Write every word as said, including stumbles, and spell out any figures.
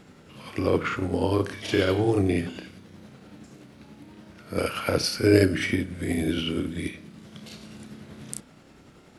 حالا شما که جوانید و خسته نمیشید به این زودی.